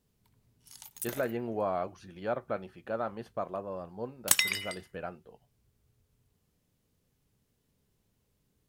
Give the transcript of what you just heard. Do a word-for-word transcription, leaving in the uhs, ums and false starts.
És la llengua auxiliar planificada més parlada del món després de l'esperanto.